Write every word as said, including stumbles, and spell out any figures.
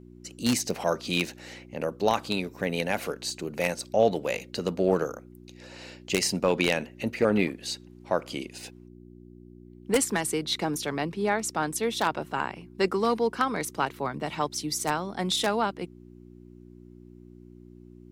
east of Kharkiv and are blocking Ukrainian efforts to advance all the way to the border. Jason Beaubien, N P R News, Kharkiv. This message comes from N P R sponsor Shopify, the global commerce platform that helps you sell and show up